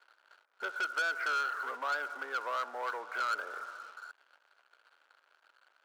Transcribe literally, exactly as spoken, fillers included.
This adventure reminds me of our mortal journey.